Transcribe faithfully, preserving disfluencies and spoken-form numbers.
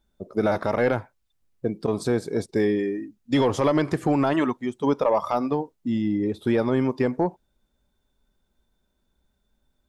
de la carrera. Entonces, este, digo, solamente fue un año lo que yo estuve trabajando y estudiando al mismo tiempo.